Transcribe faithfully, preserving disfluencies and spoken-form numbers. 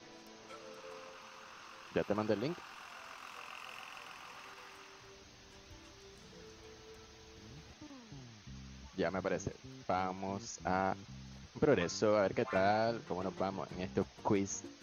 Ya te mandé el link. Ya me aparece. Vamos a progreso, a ver qué tal, cómo nos vamos en estos quiz